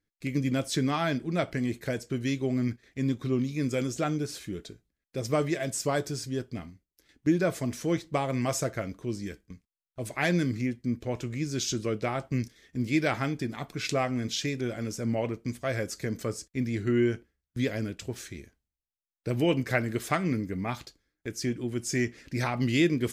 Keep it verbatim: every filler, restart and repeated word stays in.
gegen die nationalen Unabhängigkeitsbewegungen in den Kolonien seines Landes führte. Das war wie ein zweites Vietnam. Bilder von furchtbaren Massakern kursierten. Auf einem hielten portugiesische Soldaten in jeder Hand den abgeschlagenen Schädel eines ermordeten Freiheitskämpfers in die Höhe wie eine Trophäe. Da wurden keine Gefangenen gemacht, erzählt O W C, die haben jeden